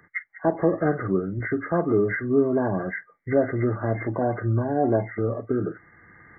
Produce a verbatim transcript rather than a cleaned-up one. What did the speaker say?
Upper Antwin, the travelers realized that they had forgotten all of their abilities.